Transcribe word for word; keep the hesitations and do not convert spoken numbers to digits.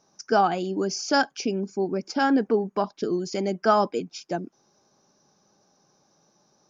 guy was searching for returnable bottles in a garbage dump.